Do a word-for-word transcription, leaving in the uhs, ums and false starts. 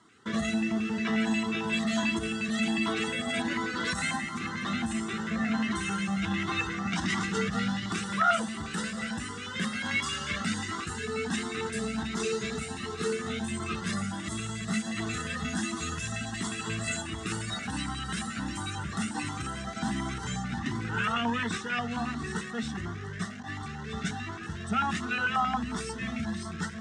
I wish I was a fisherman, tumbling on the seas.